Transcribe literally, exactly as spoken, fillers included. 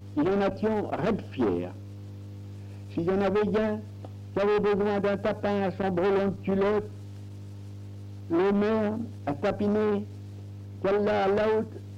Il en a tiens raide fier. S'il y en avait un qui avait besoin d'un tapin à son brelon de culotte, le maire a tapiné, qu'elle l'a à l'autre,